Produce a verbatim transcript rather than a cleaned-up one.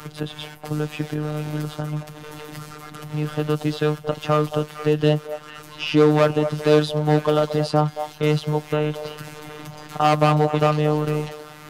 პროცესის ფულებში პირველი მილოსანი მიუხედავად ისევ ჩავერთოთ დედე შეუვარდეთ მტერს მოკლათ ესა ეს მოკვდა ერთი აბა მოკვდა მეორე